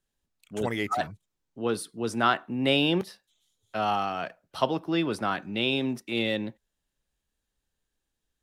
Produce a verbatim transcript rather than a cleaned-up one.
twenty eighteen was was not named uh, publicly, was not named in